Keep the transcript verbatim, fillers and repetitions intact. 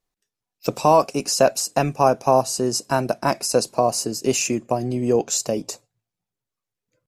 The park accepts Empire Passes and Access Passes issued by New York State.